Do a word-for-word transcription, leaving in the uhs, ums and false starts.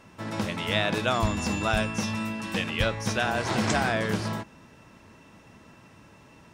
and he added on some lights. Then he upsized the tires.